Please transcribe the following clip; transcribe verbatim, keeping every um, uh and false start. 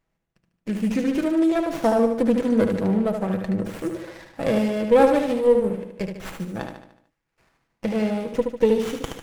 üzücü bir durum değil ama sağlıklı bir durum da değil. Onun da farkındasın. Ee, biraz da hangover etkisinde. Ee, çok değişik